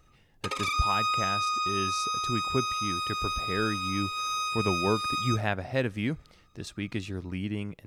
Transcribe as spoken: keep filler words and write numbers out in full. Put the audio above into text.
that this podcast is to equip you, to prepare you for the work that you have ahead of you. This week as you're leading